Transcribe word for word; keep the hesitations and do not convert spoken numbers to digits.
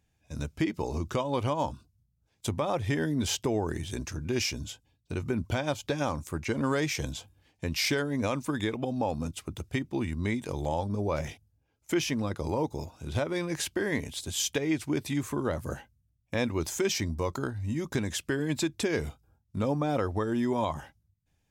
and the people who call it home. It's about hearing the stories and traditions that have been passed down for generations and sharing unforgettable moments with the people you meet along the way. Fishing like a local is having an experience that stays with you forever. And with Fishing Booker, you can experience it too, no matter where you are.